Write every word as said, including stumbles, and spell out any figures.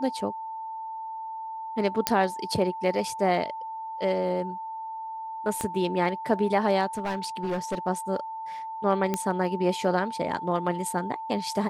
da çok. Hani bu tarz içeriklere işte e, nasıl diyeyim yani kabile hayatı varmış gibi gösterip aslında normal insanlar gibi yaşıyorlarmış ya. Yani normal insan derken işte